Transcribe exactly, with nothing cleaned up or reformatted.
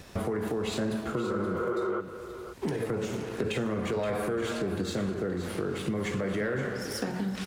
forty-four cents per resident for the term of July first to December thirty-first. Motion by Jared. Second.